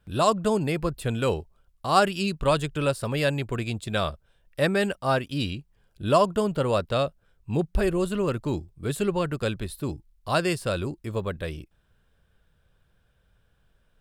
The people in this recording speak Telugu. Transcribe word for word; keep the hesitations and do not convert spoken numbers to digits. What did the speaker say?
లాక్డౌన్ నేపథ్యంలో ఆర్ఈ ప్రాజెక్టుల సమయాన్ని పొడిగించిన ఎంఎన్ఆర్ఈ, లాక్డౌన్ తర్వాత ముప్పై రోజుల వరకు వెసులుబాటు కల్పిస్తూ ఆదేశాలు ఇవ్వబడ్డాయి.